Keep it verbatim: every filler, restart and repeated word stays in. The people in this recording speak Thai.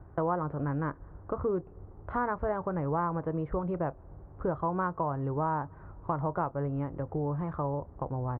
แต่ว่าหลังจากนั้นน่ะก็คือถ้านักแสดงคนไหนว่างมันจะมีช่วงที่แบบเผื่อเขามาก่อนหรือว่าก่อนเขากลับอะไรเงี้ยเดี๋ยวกูให้เขาออกมาวัด